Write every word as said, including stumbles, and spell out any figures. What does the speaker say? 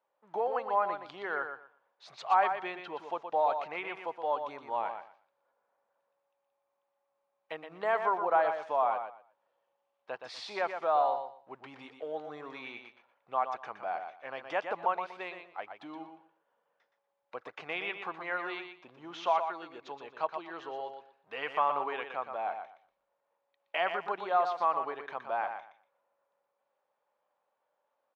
going on a year since I've been to a football, a Canadian football game live. And never would I have thought that the C F L would be the only league not to come back. And I get the money thing, I do. But the Canadian Premier League, the new soccer league that's only a couple years old, they found a way to come back. Everybody else found a way to come back.